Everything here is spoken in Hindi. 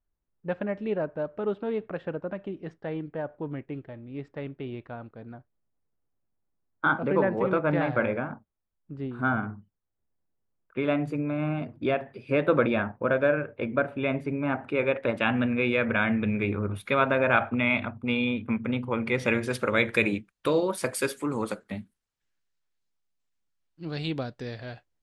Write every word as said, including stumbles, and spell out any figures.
डेफिनेटली रहता है, पर उसमें भी एक प्रेशर रहता है ना कि इस टाइम पे आपको मीटिंग करनी है, इस टाइम पे ये काम करना। हाँ और देखो, वो फ्रीलांसिंग में तो करना क्या ही है? पड़ेगा। जी। हाँ, फ्रीलांसिंग में यार है तो बढ़िया। और अगर एक बार फ्रीलांसिंग में आपकी अगर पहचान बन गई या ब्रांड बन गई, और उसके बाद अगर आपने अपनी कंपनी खोल के सर्विसेज प्रोवाइड करी, तो सक्सेसफुल हो सकते हैं। वही बातें है।